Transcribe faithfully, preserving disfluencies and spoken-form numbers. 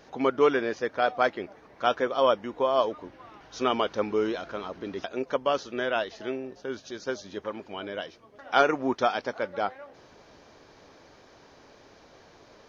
kuma dole ne sai ka parking ka kai awa biyu ko awa uku suna ma tambayoyi akan abin da in ka ba su naira ashirin sai su ce sai su jefar muku ma naira ashirin an rubuta a takarda